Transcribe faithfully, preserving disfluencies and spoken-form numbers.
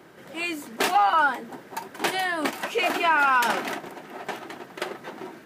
is one, two, kick out.